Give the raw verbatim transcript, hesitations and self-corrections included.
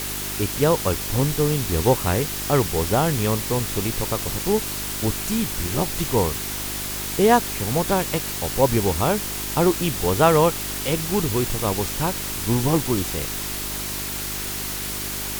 এতিয়াও অভ্যন্তৰীণ ব্যৱসায় আৰু বজাৰ নিয়ন্ত্ৰণ চলি থকা কথাটো অতি বিৰক্তিকৰ। এয়া ক্ষমতাৰ এক অপব্যৱহাৰ আৰু ই বজাৰৰ একগোট হৈ থকা অৱস্থাক দুৰ্বল কৰিছে।